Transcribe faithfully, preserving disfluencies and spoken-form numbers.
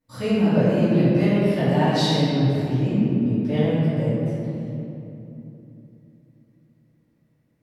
ברוכים הבאים לפרק חדש של מתחילים מפרק ב'.